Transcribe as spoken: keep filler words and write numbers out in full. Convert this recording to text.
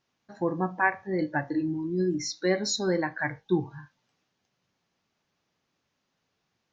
forma parte del patrimonio disperso de la Cartuja.